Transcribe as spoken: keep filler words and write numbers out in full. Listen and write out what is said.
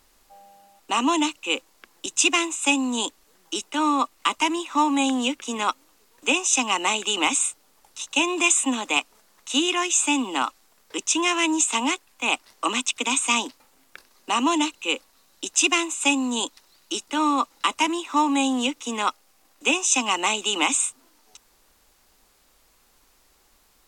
まもなくいちばん線に伊東熱海方面行きの電車が参ります。危険ですので黄色い線の内側に下がってお待ちください。まもなくいちばん線に伊東熱海方面行きの電車が参ります。